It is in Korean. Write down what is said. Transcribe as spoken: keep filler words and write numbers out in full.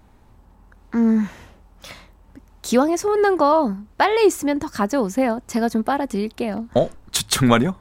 음, 기왕에 소문난 거 빨래 있으면 더 가져오세요. 제가 좀 빨아드릴게요. 어? 저, 정말요?